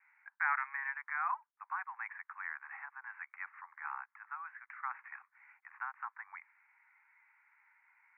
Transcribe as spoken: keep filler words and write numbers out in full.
About a minute ago. The Bible makes it clear that heaven is a gift from God to those who trust Him. It's not something we...